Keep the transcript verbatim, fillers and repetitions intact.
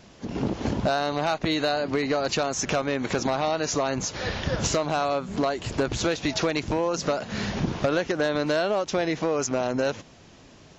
I'm happy that we got a chance to come in because my harness lines somehow have, like, they're supposed to be twenty-fours, but I look at them and they're not twenty-fours, man. They're